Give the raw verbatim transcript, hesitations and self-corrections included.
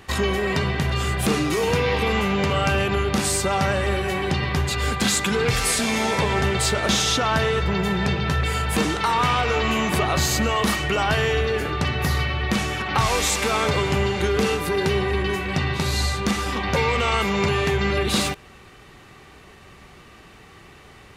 Verloren meine Zeit, das Glück zu unterscheiden von allem, was noch bleibt. Ausgang ungewiss, unannehmlich.